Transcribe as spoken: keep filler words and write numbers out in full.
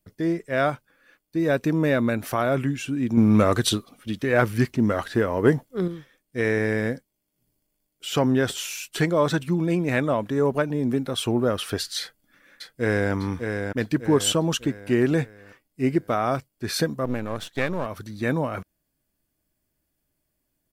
Det er, det er det med, at man fejrer lyset i den mørke tid, fordi det er virkelig mørkt heroppe, ikke? Mm. Øh, som jeg tænker også, at julen egentlig handler om, det er jo oprindeligt en vinter- solværvsfest. Øhm, øh, men det burde så måske gælde ikke bare december, men også januar, fordi januar er